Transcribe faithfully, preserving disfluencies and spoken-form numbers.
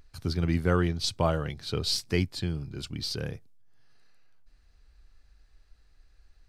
is going to be very inspiring, so stay tuned, as we say.